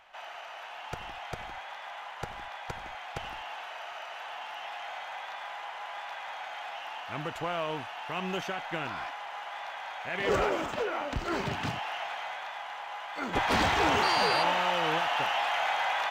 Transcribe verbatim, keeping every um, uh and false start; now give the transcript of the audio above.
Number twelve from the shotgun. Heavy rush. Oh, left up.